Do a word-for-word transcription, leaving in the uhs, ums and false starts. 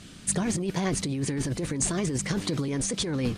Scars knee pads to users of different sizes comfortably and securely.